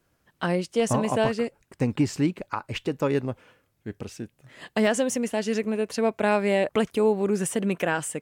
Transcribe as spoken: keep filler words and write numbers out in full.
A ještě já jsem no, myslela, že... ten kyslík a ještě to jedno vyprsit. A já jsem si myslela, že řeknete třeba právě pleťovou vodu ze sedmi krásek.